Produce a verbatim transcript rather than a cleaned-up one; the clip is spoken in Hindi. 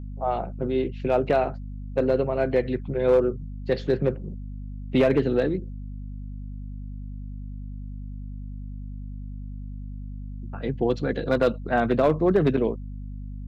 हाँ, अभी फिलहाल क्या चल रहा है तुम्हारा डेडलिफ्ट में और चेस्ट प्रेस में? पीआर क्या चल रहा है अभी? भाई बहुत बेटर, मतलब विदाउट रोड या विद रोड?